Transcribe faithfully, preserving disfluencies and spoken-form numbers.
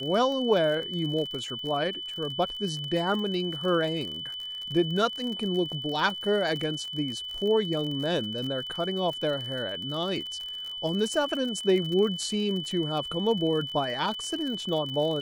Well aware, Eumolpus replied, to rebut this damning harangue, that nothing can look blacker against these poor young men than their cutting off their hair at night. On this evidence they would seem to have come aboard by accident, not voluntarily.